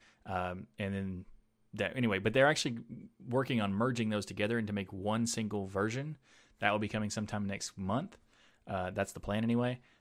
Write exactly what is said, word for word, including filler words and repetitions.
Um, and then that anyway, but they're actually working on merging those together and to make one single version. That will be coming sometime next month. Uh, that's the plan anyway.